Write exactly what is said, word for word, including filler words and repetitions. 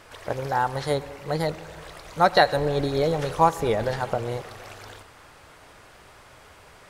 ตอนนี้น้ำไม่ใช่ไม่ใช่นอกจากจะมีดียังมีข้อเสียด้วยครับตอนนี้